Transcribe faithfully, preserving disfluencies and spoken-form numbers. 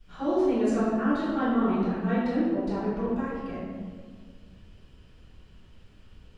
whole thing has gone out of my mind, and I don't want to have it brought back again.